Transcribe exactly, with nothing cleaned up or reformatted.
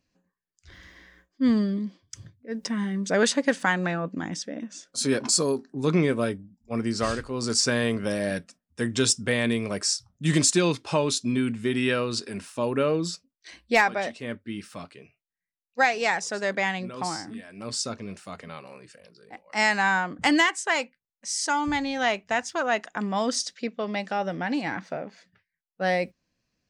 Hmm. Good times. I wish I could find my old MySpace. So yeah, so looking at like one of these articles, it's saying that they're just banning like you can still post nude videos and photos. Yeah, but, but you can't be fucking. Right, yeah. So they're banning no, porn. Yeah, no sucking and fucking on OnlyFans anymore. And um, and that's like so many like that's what like most people make all the money off of, like